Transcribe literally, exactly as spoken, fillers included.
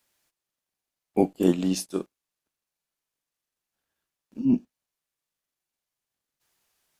Ok, listo. Mm,